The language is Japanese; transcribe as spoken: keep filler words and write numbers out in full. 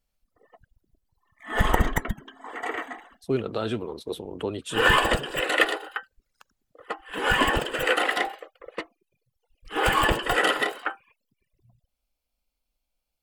そういうのは大丈夫なんですか、その土日。